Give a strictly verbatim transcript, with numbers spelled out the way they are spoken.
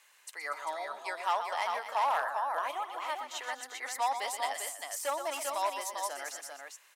For your home, your health, and your car. Why don't you have insurance for your small business? So many small business owners